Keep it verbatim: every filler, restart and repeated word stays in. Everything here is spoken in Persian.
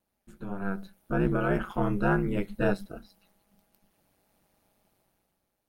دارد ولی برای خواندن یک دست است.